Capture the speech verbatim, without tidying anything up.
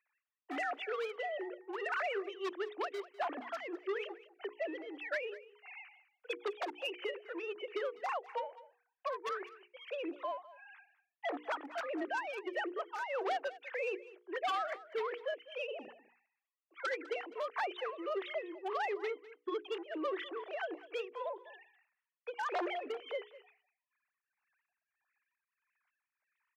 Naturally then, when I lead with what is sometimes linked to feminine traits, it's a temptation for me to feel doubtful, or worse, shameful. And sometimes I exemplify a web of traits that are a source of shame. For example, I show emotion while I risk looking emotionally unstable. I'm ambitious.